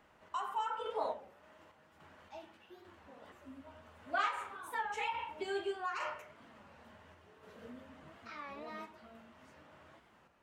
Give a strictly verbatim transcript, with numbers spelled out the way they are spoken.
or four people? Eight people. What subject do you like? I like